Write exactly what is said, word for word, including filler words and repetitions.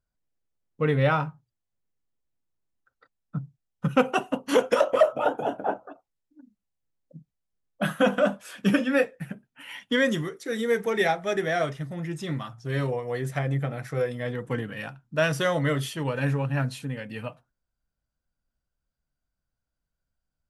玻利维亚。因为因为因为你不就因为玻利亚玻利维亚有天空之镜嘛，所以我我一猜你可能说的应该就是玻利维亚。但是虽然我没有去过，但是我很想去那个地方。